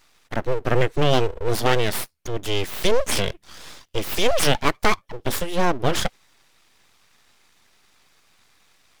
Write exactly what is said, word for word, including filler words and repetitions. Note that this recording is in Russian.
промелькнуло название студии Финджи, и Финджи это, по сути дела, больше